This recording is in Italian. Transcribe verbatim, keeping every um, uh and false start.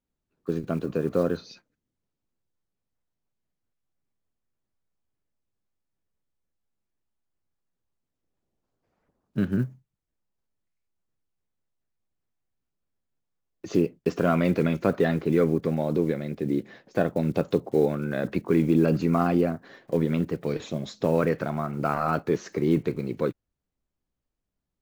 Così tanto territorio. Mhm. Sì, estremamente, ma infatti anche lì ho avuto modo ovviamente di stare a contatto con eh, piccoli villaggi Maya, ovviamente poi sono storie tramandate, scritte, quindi poi